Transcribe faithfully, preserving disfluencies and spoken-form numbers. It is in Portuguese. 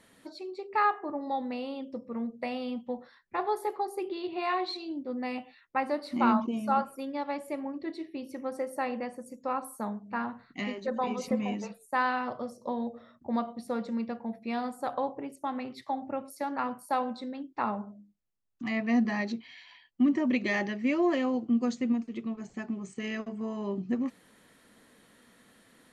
te indicar por um momento, por um tempo, para você conseguir ir reagindo, né. Mas eu te falo, Entendo. sozinha vai ser muito difícil você sair dessa situação, tá. Por É isso é bom difícil você mesmo. conversar os ou com uma pessoa de muita confiança ou principalmente com um profissional de saúde mental. É verdade. Muito obrigada, viu. Eu gostei muito de conversar com você, eu vou eu vou